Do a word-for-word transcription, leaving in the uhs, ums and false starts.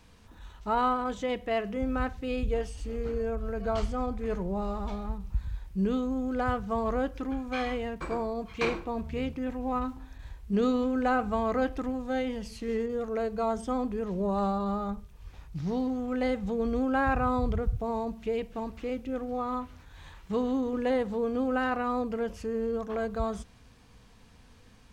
Ah, j'ai perdu ma fille sur le gazon du roi. Nous l'avons retrouvée, pompier, pompier du roi. Nous l'avons retrouvée sur le gazon du roi. Voulez-vous nous la rendre, pompier, pompier du roi? Voulez-vous nous la rendre sur le gazon?